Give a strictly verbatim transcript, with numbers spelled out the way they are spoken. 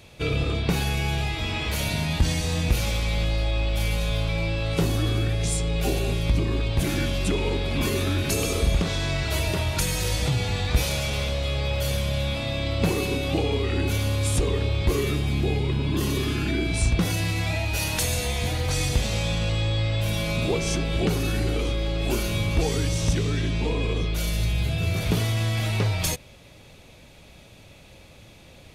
Wash away with my shame.